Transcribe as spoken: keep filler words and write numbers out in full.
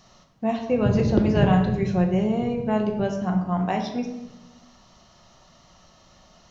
وقتی بازی تو میذارن تو فیفا دی ولی باز هم کامبک